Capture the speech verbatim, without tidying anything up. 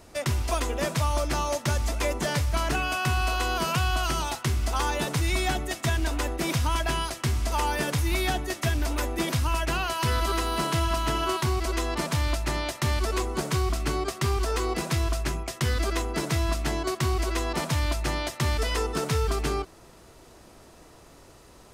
ਭੰਗੜੇ ਪਾਓ ਲਾਓ ਗੱਜ ਕੇ ਜੈਕਾਰਾ ਆਇਆ ਜੀ ਅੱਜ ਜਨਮ ਦਿਹਾੜਾ ਆਇਆ ਜੀ ਅੱਜ ਜਨਮ ਦਿਹਾੜਾ